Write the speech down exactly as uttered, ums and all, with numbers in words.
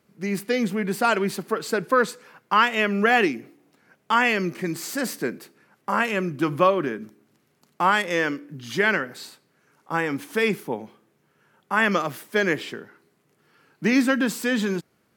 these things we decided. We said first, I am ready. I am consistent. I am devoted. I am generous. I am faithful. I am a finisher. These are decisions